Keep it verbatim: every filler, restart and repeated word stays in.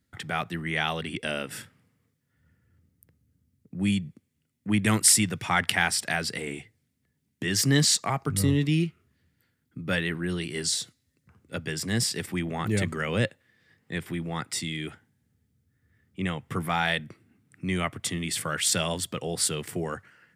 about the reality of we we don't see the podcast as a business opportunity, no. but it really is a business if we want yeah. to grow it, if we want to, you know, provide new opportunities for ourselves, but also for